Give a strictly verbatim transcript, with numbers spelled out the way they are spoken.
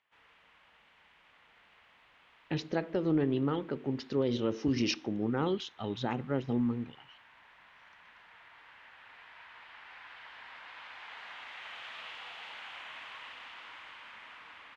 Es tracta d'un animal que construeix refugis comunals als arbres del manglar.